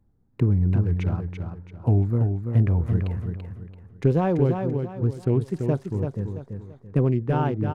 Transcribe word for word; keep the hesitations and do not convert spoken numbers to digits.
doing another job, job, job over, over and over, and again. over again. Josiah, Josiah was, was so successful at this that when he died in